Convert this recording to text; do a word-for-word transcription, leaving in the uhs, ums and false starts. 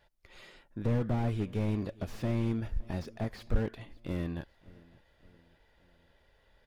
Thereby he gained a fame as expert in